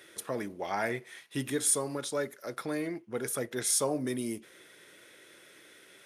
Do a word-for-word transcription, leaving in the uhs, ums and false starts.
That's probably why he gets so much, like, acclaim, but it's like there's so many